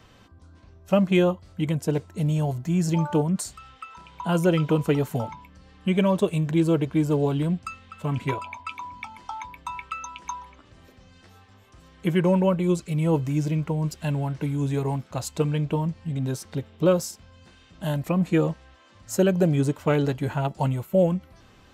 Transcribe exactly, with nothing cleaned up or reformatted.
From here, you can select any of these ringtones as the ringtone for your phone. You can also increase or decrease the volume from here. If you don't want to use any of these ringtones and want to use your own custom ringtone, you can just click plus, and from here, select the music file that you have on your phone